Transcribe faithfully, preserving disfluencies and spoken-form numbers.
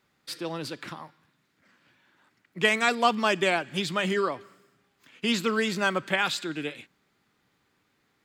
still in his account. Gang, I love my dad. He's my hero. He's the reason I'm a pastor today.